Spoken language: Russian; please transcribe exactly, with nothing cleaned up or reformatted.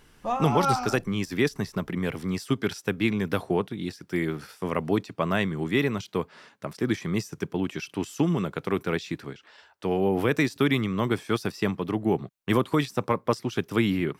Ну, можно сказать, неизвестность, например, в не суперстабильный доход, если ты в работе по найму уверена, что там в следующем месяце ты получишь ту сумму, на которую ты рассчитываешь, то в этой истории немного все совсем по-другому. И вот хочется послушать твои